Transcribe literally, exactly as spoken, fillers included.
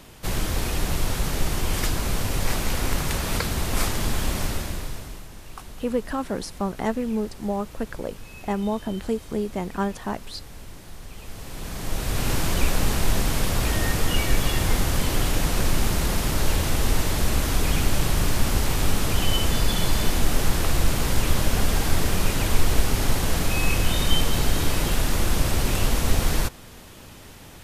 He recovers from every mood more quickly and more completely than other types.